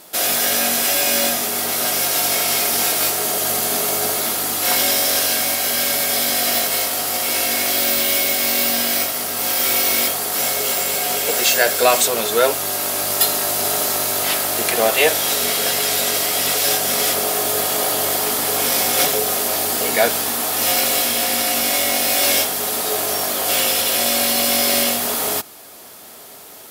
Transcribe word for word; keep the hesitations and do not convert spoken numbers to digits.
Put the shed gloves on as well. Good idea. There you go.